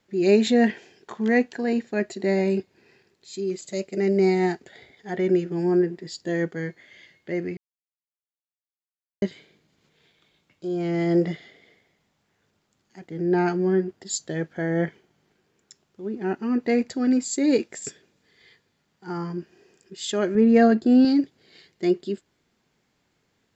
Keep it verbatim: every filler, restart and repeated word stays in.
Beasia correctly for today. She is taking a nap. I didn't even want to disturb her, baby. And I did not want to disturb her. But we are on day twenty-six. Um, short video again. Thank you.